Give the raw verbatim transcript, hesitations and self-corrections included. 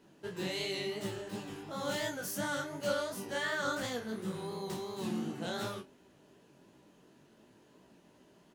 When the sun goes down and the moon comes